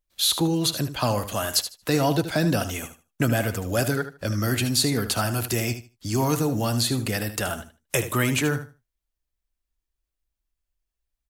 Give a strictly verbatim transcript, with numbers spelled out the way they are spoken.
Schools and power plants, they all depend on you. No matter the weather, emergency, or time of day, you're the ones who get it done. At Grainger,